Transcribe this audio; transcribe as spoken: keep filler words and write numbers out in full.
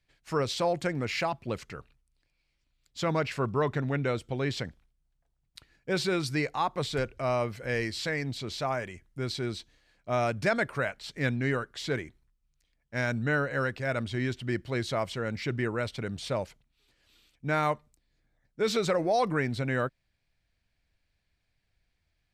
for assaulting the shoplifter. So much for broken windows policing. This is the opposite of a sane society. This is uh, Democrats in New York City and Mayor Eric Adams, who used to be a police officer and should be arrested himself. Now, this is at a Walgreens in New York.